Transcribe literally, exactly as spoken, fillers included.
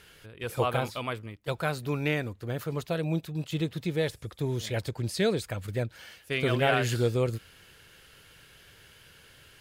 Esse é lado caso, é o mais bonito. É o caso do Neno, que também foi uma história muito, muito gira que tu tiveste, porque tu Sim. chegaste a conhecê-lo, este cabo-verdiano, extraordinário jogador de...